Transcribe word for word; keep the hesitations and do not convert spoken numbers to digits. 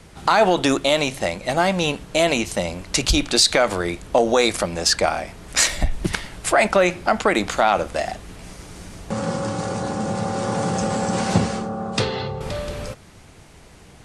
I will do anything, and I mean anything, to keep Discovery away from this guy. Frankly, I'm pretty proud of that.